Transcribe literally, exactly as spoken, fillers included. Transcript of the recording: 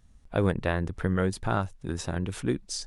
I went down the primrose path to the sound of flutes.